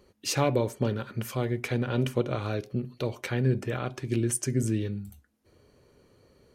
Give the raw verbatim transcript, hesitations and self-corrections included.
Ich habe auf meine Anfrage keine Antwort erhalten und auch keine derartige Liste gesehen.